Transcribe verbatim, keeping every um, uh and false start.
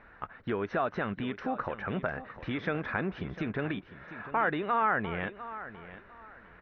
有效降低出口成本，提升产品竞争力。二零二二年。